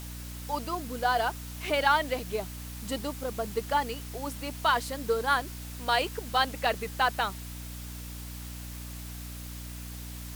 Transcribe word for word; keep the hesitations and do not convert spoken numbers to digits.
ਉਦੋਂ ਬੁਲਾਰਾ ਹੈਰਾਨ ਰਹਿ ਗਿਆ ਜਦੋਂ ਪ੍ਰਬੰਧਕਾਂ ਨੇ ਉਸ ਦੇ ਭਾਸ਼ਣ ਦੌਰਾਨ ਮਾਈਕ ਬੰਦ ਕਰ ਦਿੱਤਾ ਤਾਂ।